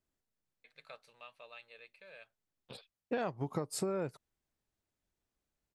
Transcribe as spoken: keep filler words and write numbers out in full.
Sürekli katılman falan gerekiyor ya. Ya bu katı evet,